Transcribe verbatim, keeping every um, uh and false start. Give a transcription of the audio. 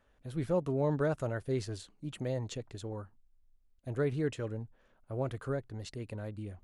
As we felt the warm breath on our faces, each man checked his oar. And right here, children, I want to correct a mistaken idea.